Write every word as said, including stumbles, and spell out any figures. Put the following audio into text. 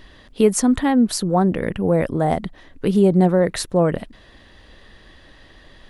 He had sometimes wondered where it led, but he had never explored it.